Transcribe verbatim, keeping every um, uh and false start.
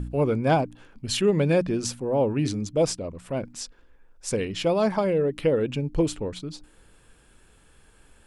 More than that, Monsieur Manette is, for all reasons, best out of France. Say, shall I hire a carriage and post-horses?"